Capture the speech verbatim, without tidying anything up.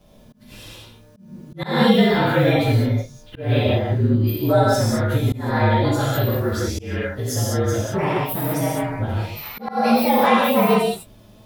Not even a prevention player who loves summer can deny once October first is here that summer is over. Right, summer's over. Well, and so I decided